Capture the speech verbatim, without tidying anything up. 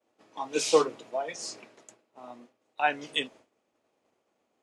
on this sort of device. Um, I'm in